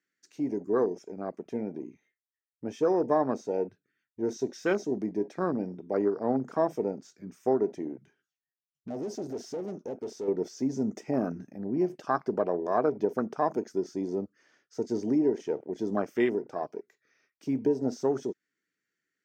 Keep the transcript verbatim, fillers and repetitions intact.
is key to growth and opportunity. Michelle Obama said, "Your success will be determined by your own confidence and fortitude." Now, this is the seventh episode of Season ten, and we have talked about a lot of different topics this season, such as leadership, which is my favorite topic, key business social